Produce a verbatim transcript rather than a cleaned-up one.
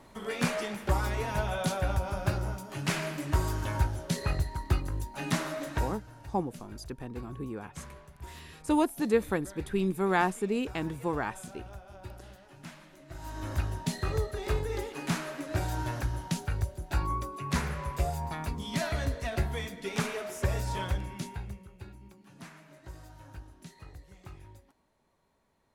Or homophones, depending on who you ask. So what's the difference between veracity and voracity?